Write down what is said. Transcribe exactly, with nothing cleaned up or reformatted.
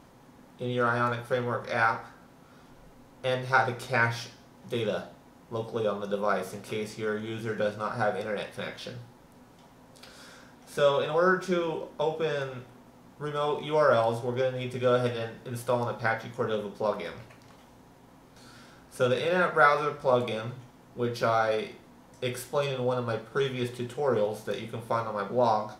in your Ionic Framework app, and how to cache data locally on the device in case your user does not have internet connection. So in order to open remote U R Ls, we're going to need to go ahead and install an Apache Cordova plugin. So the in-app browser plugin, which I explained in one of my previous tutorials that you can find on my blog,